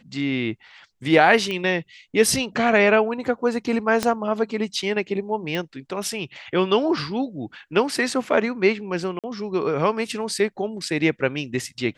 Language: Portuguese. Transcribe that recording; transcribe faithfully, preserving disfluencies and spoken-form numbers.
de viagem, né? E assim, cara, era a única coisa que ele mais amava que ele tinha naquele momento. Então, assim, eu não julgo, não sei se eu faria o mesmo, mas eu não julgo, eu realmente não sei como seria para mim decidir